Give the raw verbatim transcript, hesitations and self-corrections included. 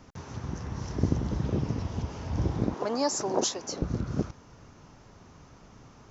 мне слушать